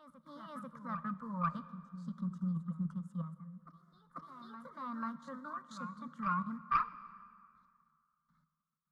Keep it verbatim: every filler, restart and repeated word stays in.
He is a clever boy, she continued with enthusiasm. But he needs a man like your lordship to draw him out.